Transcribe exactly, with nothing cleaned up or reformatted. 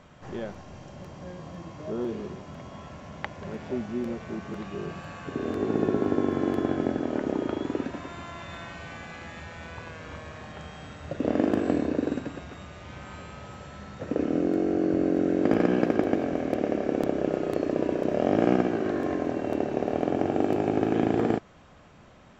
Yeah. Very good. Actually, G must be pretty good.